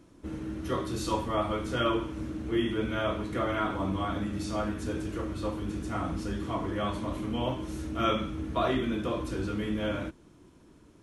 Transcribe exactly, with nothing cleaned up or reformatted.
Dropped us off at our hotel. We even uh, was going out one night and he decided to, to drop us off into town, so you can't really ask much for more. Um, but even the doctors, I mean, uh,